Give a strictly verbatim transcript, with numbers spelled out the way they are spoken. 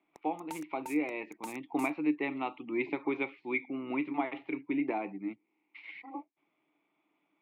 a forma da gente fazer é essa. Quando a gente começa a determinar tudo isso, a coisa flui com muito mais tranquilidade, né?